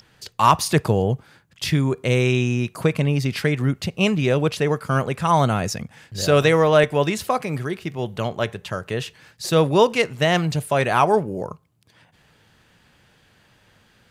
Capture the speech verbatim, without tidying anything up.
obstacle to a quick and easy trade route to India, which they were currently colonizing. Yeah. So they were like, well, these fucking Greek people don't like the Turkish, so we'll get them to fight our war.